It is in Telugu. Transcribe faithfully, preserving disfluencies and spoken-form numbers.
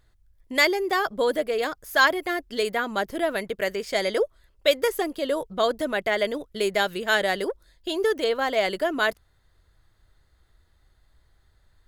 నలంద, బోధగయ, సారనాథ్ లేదా మథుర వంటి ప్రదేశాలలో పెద్ద సంఖ్యలో బౌద్ధ మఠాలను లేదా విహారాలు హిందూ దేవాలయాలుగా మార్చబడ్డాయి.